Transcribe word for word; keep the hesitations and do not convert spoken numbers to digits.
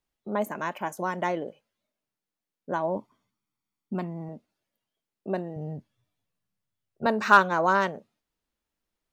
ไม่สามารถ trust ว่านได้เลยแล้วมันมันมันพังอ่ะว่าน